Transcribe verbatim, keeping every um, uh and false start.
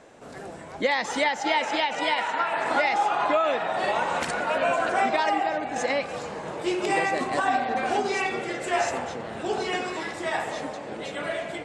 Yes, yes, yes, yes, yes. Yes, good. You gotta be better with this A. He does that every year. Hold the ankle to your chest. Hold the ankle to your chest.